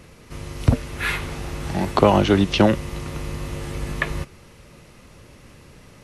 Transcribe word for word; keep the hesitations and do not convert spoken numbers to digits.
Encore un joli pion.